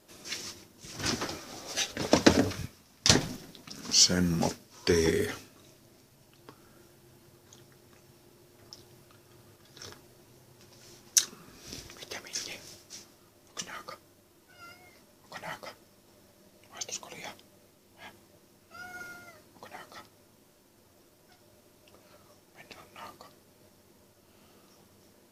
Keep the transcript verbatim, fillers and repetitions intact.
Semmotti. Mitä minne? Onko naaka? Onko naaka? Maistusko liian? Onko naaka? Mennään naaka.